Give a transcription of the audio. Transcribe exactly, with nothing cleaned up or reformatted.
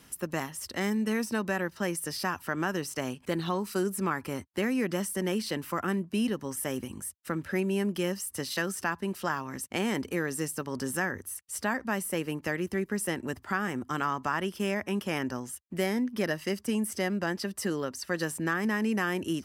It's the best, and there's no better place to shop for Mother's Day than Whole Foods Market. They're your destination for unbeatable savings, from premium gifts to show-stopping flowers and irresistible desserts. Start by saving thirty-three percent with Prime on all body care and candles. Then get a fifteen-stem bunch of tulips for just nine ninety-nine each